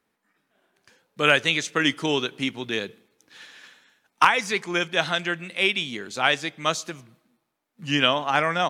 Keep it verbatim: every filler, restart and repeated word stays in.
But I think it's pretty cool that people did. Isaac lived one hundred eighty years. Isaac must have, you know, I don't know.